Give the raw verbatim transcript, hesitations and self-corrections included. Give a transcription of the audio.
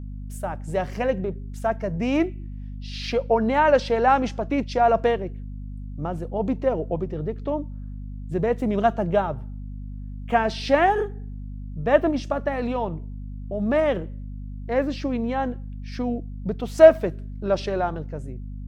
פסק. זה החלק בפסק הדין שעונה על השאלה המשפטית שעל הפרק. מה זה אוביטר או אוביטר דיקטום? זה בעצם אמרת אגב. כאשר בית המשפט העליון אומר איזשהו עניין שהוא בתוספת לשאלה המרכזית,